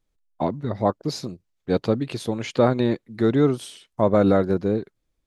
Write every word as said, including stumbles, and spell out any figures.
Abi haklısın. Ya tabii ki sonuçta hani görüyoruz haberlerde de.